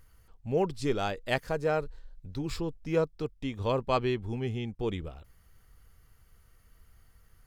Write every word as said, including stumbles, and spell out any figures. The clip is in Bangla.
মোট জেলায় এক হাজার দুশো তিয়াত্তরটি ঘর পাবে ভূমিহীন পরিবার